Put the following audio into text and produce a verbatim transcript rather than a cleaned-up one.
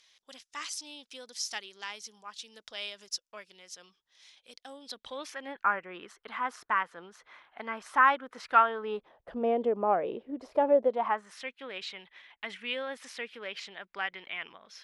What a fascinating field of study lies in watching the play of its organism. It owns a pulse in its arteries, it has spasms, and I side with the scholarly Commander Maury, who discovered that it has a circulation as real as the circulation of blood in animals.